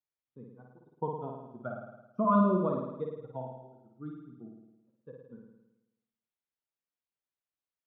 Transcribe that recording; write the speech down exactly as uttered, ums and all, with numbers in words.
thing. That's what this podcast is about. Trying always to get to the heart of what is a reasonable assessment